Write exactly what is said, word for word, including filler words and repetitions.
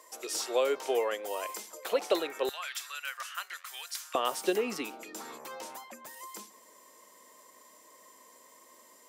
The slow, boring way. Click the link below to learn over one hundred chords fast and easy.